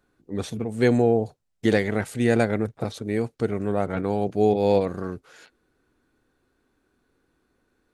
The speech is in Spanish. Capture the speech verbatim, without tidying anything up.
Nosotros vemos que la Guerra Fría la ganó Estados Unidos, pero no la ganó por,